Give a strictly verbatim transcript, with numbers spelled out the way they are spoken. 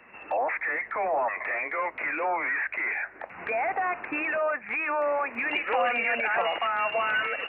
Okay, cool. Tango, Kilo, Whiskey. Delta, Kilo, Zero, Uniform, Uniform. Alpha, one.